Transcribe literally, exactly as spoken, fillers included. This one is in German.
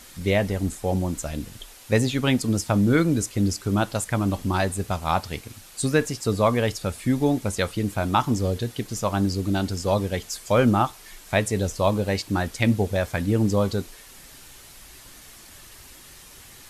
wer deren Vormund sein wird. Wer sich übrigens um das Vermögen des Kindes kümmert, das kann man nochmal separat regeln. Zusätzlich zur Sorgerechtsverfügung, was ihr auf jeden Fall machen solltet, gibt es auch eine sogenannte Sorgerechtsvollmacht, falls ihr das Sorgerecht mal temporär verlieren solltet.